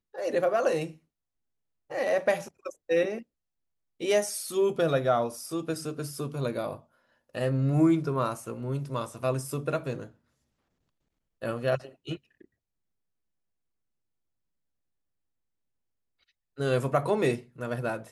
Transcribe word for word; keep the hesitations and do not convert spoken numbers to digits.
Eu irei pra Belém. É, é perto de você. E é super legal. Super, super, super legal. É muito massa, muito massa. Vale super a pena. É uma viagem. in- Não, eu vou pra comer, na verdade.